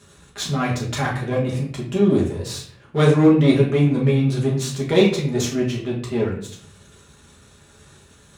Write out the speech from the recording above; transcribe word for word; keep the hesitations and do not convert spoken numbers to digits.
Knight attack had anything to do with this, whether Undy had been the means of instigating this rigid adherence.